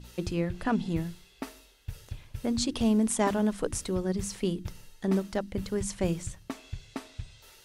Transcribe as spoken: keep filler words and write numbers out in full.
My dear, come here." Then she came and sat on a footstool at his feet and looked up into his face.